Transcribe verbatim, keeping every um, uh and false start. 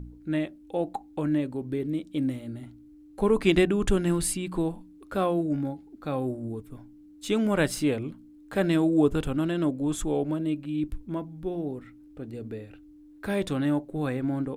ne ok onego bed ni inene. Koro kinde duto ne osiko ka oumo ka owuotho. Chieng' moro achiel kane owuotho to noneno guswa manigi ip mabor to jaber. Kae to ne okwoye mondo